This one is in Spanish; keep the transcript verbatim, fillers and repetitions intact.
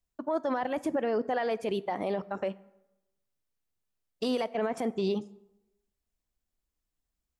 Yo puedo tomar leche, pero me gusta la lecherita en los cafés. Y la crema chantilly.